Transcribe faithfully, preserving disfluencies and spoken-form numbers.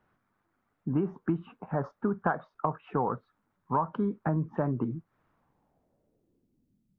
This beach has two types of shores: rocky and sandy.